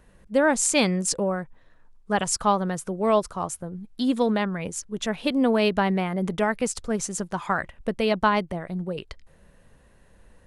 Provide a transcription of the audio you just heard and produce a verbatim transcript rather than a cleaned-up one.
There are sins, or let us call them as the world calls them, evil memories, which are hidden away by man in the darkest places of the heart, but they abide there and wait.